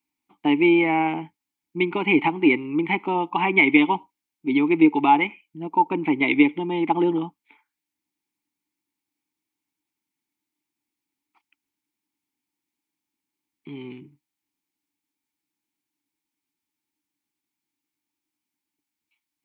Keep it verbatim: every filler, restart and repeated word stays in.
Tại vì à, mình có thể thăng tiến, mình hay có có hay nhảy việc không? Ví dụ cái việc của bà đấy, nó có cần phải nhảy việc nó mới tăng lương được không? Ừ.